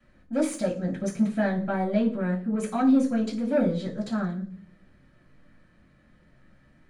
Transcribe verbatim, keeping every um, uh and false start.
This statement was confirmed by a labourer who was on his way to the village at the time.